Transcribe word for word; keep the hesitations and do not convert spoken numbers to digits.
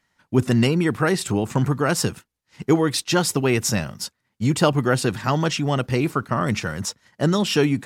with the Name Your Price tool from Progressive. It works just the way it sounds. You tell Progressive how much you want to pay for car insurance, and they'll show you